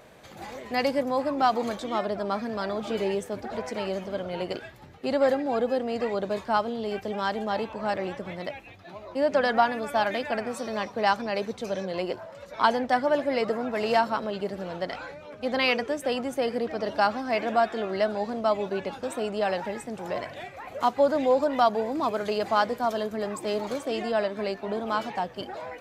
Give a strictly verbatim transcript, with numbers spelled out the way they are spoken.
நடிகர் மோகன் பாபு மற்றும் அவரது மகன் மனோஜ் இடையே சொத்து பிரச்சினை இருந்து வரும் நிலையில் இருவரும் ஒருவர் மீது ஒருவர் காவல் நிலையத்தில் மாறி மாறி புகார் அளித்து வந்தனர். இது தொடர்பான விசாரணை கடந்த சில நாட்களாக நடைபெற்று வரும் நிலையில் அதன் தகவல்கள் எதுவும் வெளியாகாமல் இருந்து வந்தன. இதனையடுத்து செய்தி சேகரிப்பதற்காக ஹைதராபாத்தில் உள்ள மோகன் பாபு வீட்டிற்கு செய்தியாளர்கள் சென்றுள்ளனர். அப்போது மோகன் பாபுவும் அவருடைய பாதுகாவலர்களும் சேர்ந்து செய்தியாளர்களை கொடூரமாக தாக்கி